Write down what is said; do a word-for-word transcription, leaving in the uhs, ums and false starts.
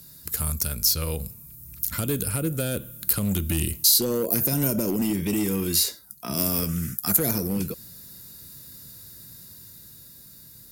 content. So how did how did that come to be? So I found out about one of your videos. Um, I forgot how long ago.